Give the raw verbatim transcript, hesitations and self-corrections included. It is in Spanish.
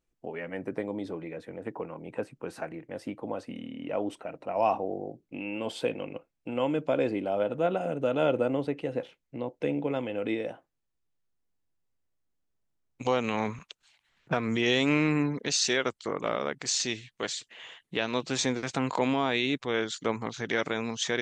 obviamente tengo mis obligaciones económicas y pues salirme así como así a buscar trabajo, no sé, no, no, no me parece. Y la verdad, la verdad, la verdad, no sé qué hacer. No tengo la menor idea. Bueno, también es cierto, la verdad que sí, pues ya no te sientes tan cómodo ahí, pues lo mejor sería renunciar